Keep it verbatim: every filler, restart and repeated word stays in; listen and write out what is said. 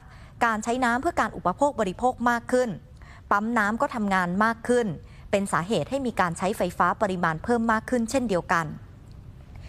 การใช้น้ำเพื่อการอุปโภคบริโภคมากขึ้นปั๊มน้ำก็ทำงานมากขึ้นเป็นสาเหตุให้มีการใช้ไฟฟ้าปริมาณเพิ่มมากขึ้นเช่นเดียวกัน